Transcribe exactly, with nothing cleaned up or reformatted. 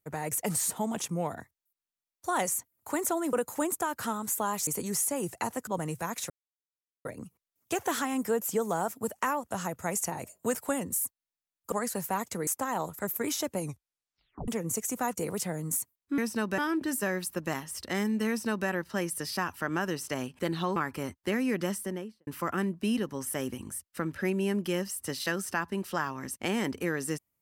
bags, and so much more. Plus, Quince only go to quince.com slash that you save ethical manufacturing. Get the high-end goods you'll love without the high price tag with Quince. Go with factory style for free shipping. one hundred sixty-five day returns. There's no better. Mom deserves the best, and there's no better place to shop for Mother's Day than Whole Market. They're your destination for unbeatable savings, from premium gifts to show-stopping flowers and irresistible.